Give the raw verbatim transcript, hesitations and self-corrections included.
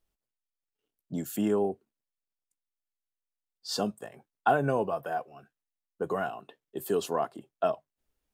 You feel something. I don't know about that one. The ground. It feels rocky. Oh.